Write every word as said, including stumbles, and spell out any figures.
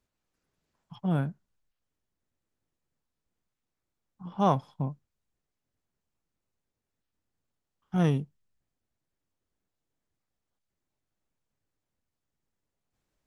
はい。はあ、はあ。はい。